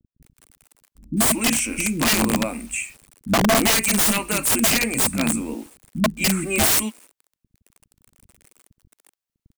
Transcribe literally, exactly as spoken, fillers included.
Слышишь, Павел Иванович, мне один солдат с Учани сказывал, их несут